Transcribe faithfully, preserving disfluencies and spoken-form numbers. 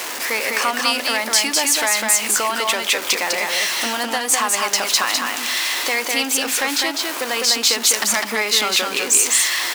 create a comedy around two best friends who go on a drug trip together when one of them is having a tough time. There are themes of friendship, relationships, and recreational drug use.